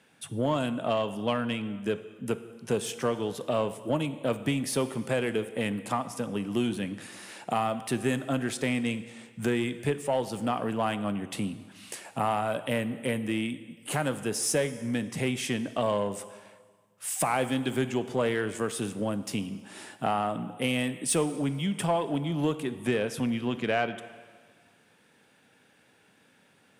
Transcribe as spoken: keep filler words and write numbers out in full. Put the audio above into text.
It's one of learning the the the struggles of wanting of being so competitive and constantly losing, um, to then understanding the pitfalls of not relying on your team, uh, and and the kind of the segmentation of five individual players versus one team. Um, and so when you talk, when you look at this, when you look at attitude,